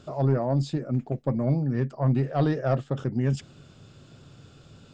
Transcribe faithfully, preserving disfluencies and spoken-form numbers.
Alliansie in Kopanong het aan die L E R vir gemeenskap